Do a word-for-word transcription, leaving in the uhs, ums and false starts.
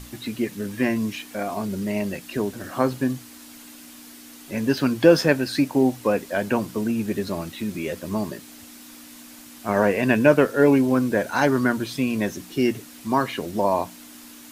to get revenge uh, on the man that killed her husband. And this one does have a sequel, but I don't believe it is on Tubi at the moment. Alright, and another early one that I remember seeing as a kid, Martial Law.